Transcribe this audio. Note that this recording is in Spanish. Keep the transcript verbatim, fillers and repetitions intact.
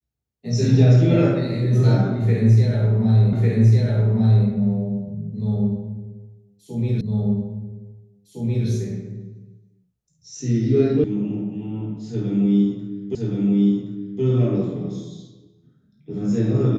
Y ya Exacto, sí, está es la explorando. diferencia la forma de no, no sumirse. Sí, igual, igual uno, uno, uno se vuelve muy, se vuelve muy, pues bueno, los, los, los franceses, ¿no?